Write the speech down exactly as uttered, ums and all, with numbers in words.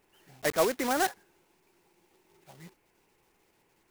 Ai Kawit di mana? Kawit.